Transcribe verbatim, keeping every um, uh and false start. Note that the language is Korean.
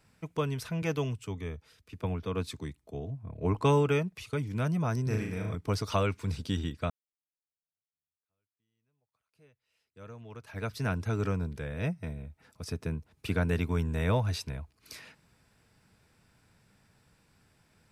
육 번님 상계동 쪽에 빗방울 떨어지고 있고 올가을엔 비가 유난히 많이 내리네요. 네. 벌써 가을 분위기가. 그렇게 여러모로 달갑진 않다 그러는데 예, 어쨌든 비가 내리고 있네요 하시네요.